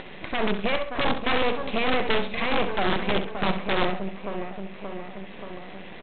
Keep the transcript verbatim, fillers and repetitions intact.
Qualitätskontrolle käme durch keine Qualitätskontrolle.